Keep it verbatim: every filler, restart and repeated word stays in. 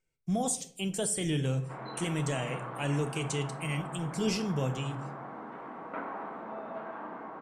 Most intracellular Chlamydia are located in an inclusion body